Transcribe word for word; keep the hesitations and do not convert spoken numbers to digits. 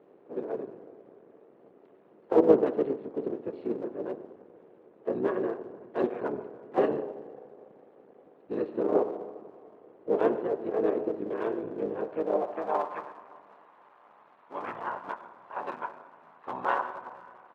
بالعدد. أول ما تجد في كتب التفسير مثلا المعنى الحمد ال للاستمرار، وأن تأتي على عدة معاني منها كذا وكذا وكذا ومنها هذا المعنى. ثم